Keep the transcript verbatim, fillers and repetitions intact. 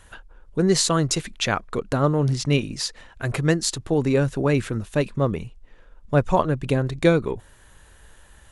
When this scientific chap got down on his knees and commenced to pour the earth away from the fake mummy, my partner began to gurgle.